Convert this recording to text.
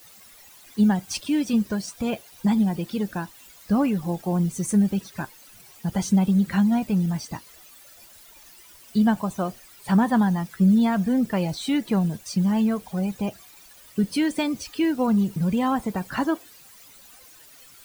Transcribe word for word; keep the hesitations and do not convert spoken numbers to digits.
今地球人として何ができるか、どういう方向に進むべきか、私なりに考えてみました。今こそ様々な国や文化や宗教の違いを超えて、宇宙船地球号に乗り合わせた家族